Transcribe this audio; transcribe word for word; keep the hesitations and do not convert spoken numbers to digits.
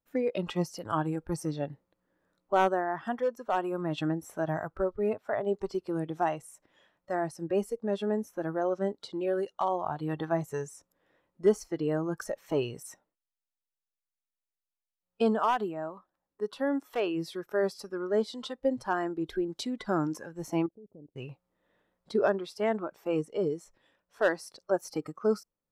for your interest in audio precision. While there are hundreds of audio measurements that are appropriate for any particular device, there are some basic measurements that are relevant to nearly all audio devices. This video looks at phase. In audio, the term phase refers to the relationship in time between two tones of the same frequency. To understand what phase is, first let's take a close look.